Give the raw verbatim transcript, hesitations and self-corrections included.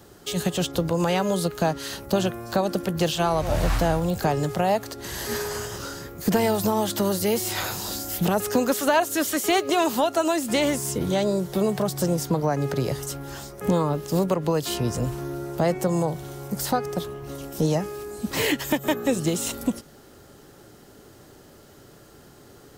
Очень хочу, чтобы моя музыка тоже кого-то поддержала. Это уникальный проект. Когда я узнала, что вот здесь, в братском государстве, в соседнем, вот оно здесь, я не, ну, просто не смогла не приехать. Вот. Выбор был очевиден. Поэтому X-Factor и я здесь.